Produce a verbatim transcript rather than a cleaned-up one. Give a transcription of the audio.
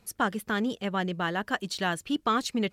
पाकिस्तानी ऐवान बाला का इजलास भी पाँच मिनट